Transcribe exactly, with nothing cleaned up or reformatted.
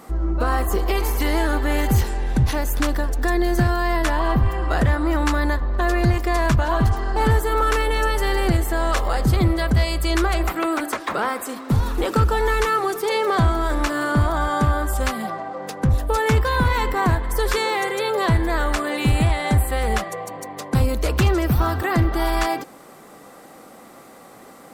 Party it still beats. Hess nigga, gun is all I love. But I'm human, I really care about. I lose my money, was a little so. I change after eating my fruits. Party, nigga, kona na mutima wanga onse. Ulika eka, so sharing na uliense. Are you taking me for granted?